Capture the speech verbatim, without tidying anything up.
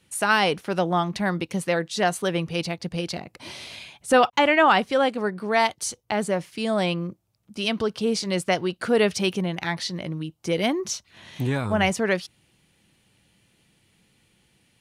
side for the long term because they're just living paycheck to paycheck. So I don't know. I feel like regret as a feeling, the implication is that we could have taken an action and we didn't. Yeah. When I sort of